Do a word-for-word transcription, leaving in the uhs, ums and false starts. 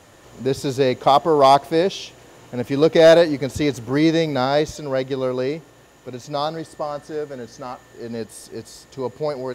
This is a copper rockfish, and if you look at it, you can see it's breathing nice and regularly, but it's non-responsive, and it's not, and it's it's to a point where